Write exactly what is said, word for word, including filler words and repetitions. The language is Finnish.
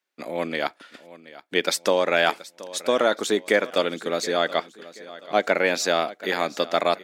on ja, on ja niitä storeja. Storeja kun siinä kertoo, niin kyllä siinä aika, aika riensi ja ihan tota rat,